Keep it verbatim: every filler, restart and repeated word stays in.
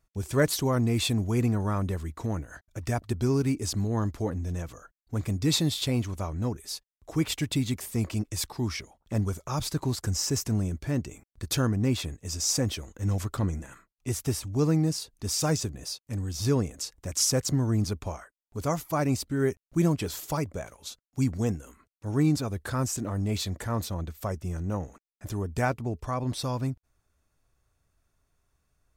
With threats to our nation waiting around every corner, adaptability is more important than ever. When conditions change without notice, quick strategic thinking is crucial. And with obstacles consistently impending, determination is essential in overcoming them. It's this willingness, decisiveness, and resilience that sets Marines apart. With our fighting spirit, we don't just fight battles, we win them. Marines are the constant our nation counts on to fight the unknown. And through adaptable problem solving,